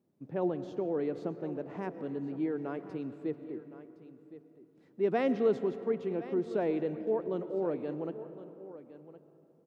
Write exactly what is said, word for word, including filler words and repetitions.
Compelling story of something that happened in the year nineteen fifty. The evangelist was preaching a crusade in Portland, Oregon, when a